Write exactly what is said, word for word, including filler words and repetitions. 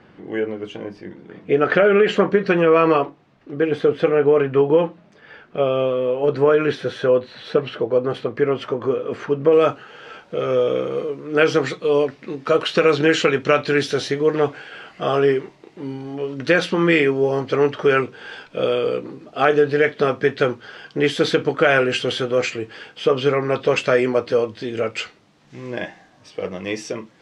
u jednoj rečenici. I na kraju lično pitanje vama, bili ste u Crnoj Gori dugo, odvojili ste se od srpskog, odnosno pirotskog fudbala. Ne znam kako ste razmišljali, pratili ste sigurno, ali gde smo mi u ovom trenutku, jer, ajde direktno da pitam, niste se pokajali što ste došli, s obzirom na to šta imate od igrača? Ne, stvarno nisam.